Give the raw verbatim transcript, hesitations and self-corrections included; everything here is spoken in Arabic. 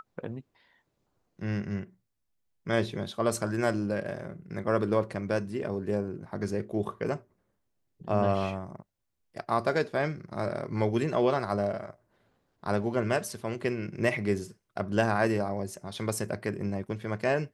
فاهمني؟ امم ماشي ماشي خلاص، خلينا ال- نجرب اللي هو الكامبات دي، او اللي هي حاجه زي كوخ كده. ماشي. آه اعتقد فاهم، آه، موجودين اولا على على جوجل مابس، فممكن نحجز قبلها عادي عوز- عشان بس نتاكد ان هيكون في مكان.